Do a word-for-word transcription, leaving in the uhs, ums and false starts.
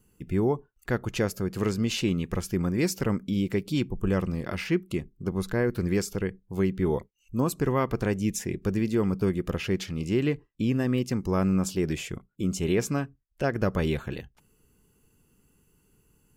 ай пи о, как участвовать в размещении простым инвесторам и какие популярные ошибки допускают инвесторы в ай пи о. Но сперва по традиции подведем итоги прошедшей недели и наметим планы на следующую. Интересно? Тогда поехали.